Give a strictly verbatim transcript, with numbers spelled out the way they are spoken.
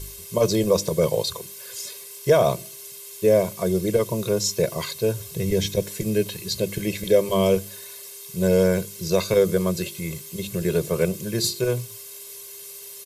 Mal sehen, was dabei rauskommt. Ja, der Ayurveda-Kongress, der achte, der hier stattfindet, ist natürlich wieder mal eine Sache, wenn man sich die nicht nur die Referentenliste